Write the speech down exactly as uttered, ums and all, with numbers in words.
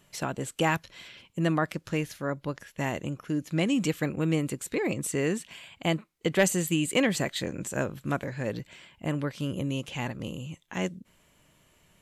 We saw this gap in the marketplace for a book that includes many different women's experiences and addresses these intersections of motherhood and working in the academy. I